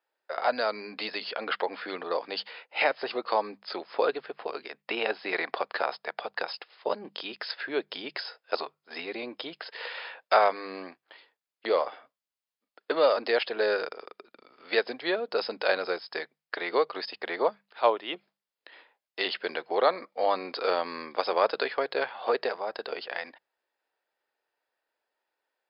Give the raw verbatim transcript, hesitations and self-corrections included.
anderen, die sich angesprochen fühlen oder auch nicht, herzlich willkommen zu Folge für Folge, der Serienpodcast, der Podcast von Geeks für Geeks, also Seriengeeks. Ähm, ja, immer an der Stelle, wer sind wir? Das sind einerseits der Gregor, grüß dich Gregor. Howdy. Ich bin der Goran und ähm, was erwartet euch heute? Heute erwartet euch ein